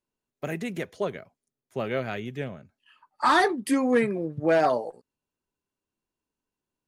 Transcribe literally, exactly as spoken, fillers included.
But I did get Pluggo. Pluggo, how you doing? I'm doing well.